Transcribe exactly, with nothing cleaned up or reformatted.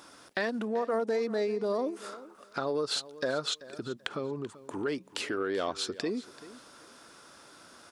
And what are they made of? Alice asked in a tone of great curiosity.